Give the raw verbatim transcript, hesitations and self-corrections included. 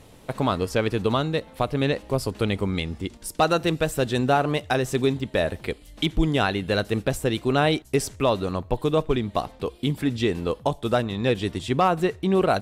raccomando, se avete domande fatemele qua sotto nei commenti. Spada tempesta gendarme ha le seguenti perk. I pugnali della tempesta di kunai esplodono poco dopo l'impatto, infliggendo otto danni energetici base in un raggio